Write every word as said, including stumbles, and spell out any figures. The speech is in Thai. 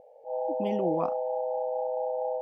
ไม่รู้อะ